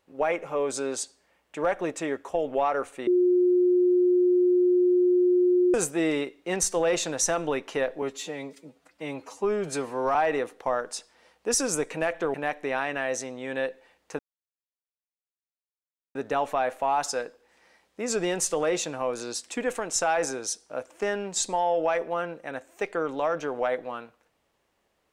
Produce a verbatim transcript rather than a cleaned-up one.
white hoses directly to your cold water feed. This is the installation assembly kit, which in includes a variety of parts. This is the connector to connect the ionizing unit to the Delphi faucet. These are the installation hoses, two different sizes, a thin, small white one and a thicker, larger white one.